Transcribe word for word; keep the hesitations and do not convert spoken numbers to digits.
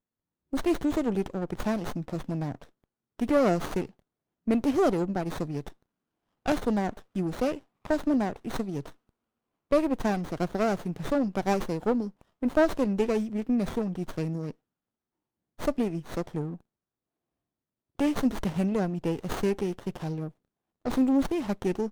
Måske stusser du lidt over betegnelsen kosmonaut. Det gjorde jeg også selv. Men det hedder det åbenbart i Sovjet. Astronaut i U S A, kosmonaut i Sovjet. Begge betegnelser refererer til en person, der rejser i rummet, men forskellen ligger i, hvilken nation de er trænet af. Så blev vi så kloge. Det, som det skal handle om i dag, er Sergej Krikalev. Og som du måske har gættet,